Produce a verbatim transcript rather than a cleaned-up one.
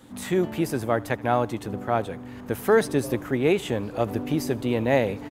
two pieces of our technology to the project. The first is the creation of the piece of D N A